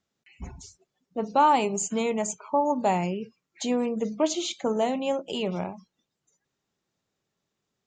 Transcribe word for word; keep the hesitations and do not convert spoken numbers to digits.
The bay was known as Coal Bay during the British colonial era.